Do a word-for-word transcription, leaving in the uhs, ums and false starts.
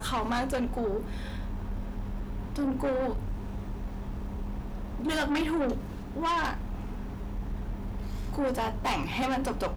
เขามากจนกูจนกูเลือกไม่ถูกว่ากูจะแต่งให้มันจบ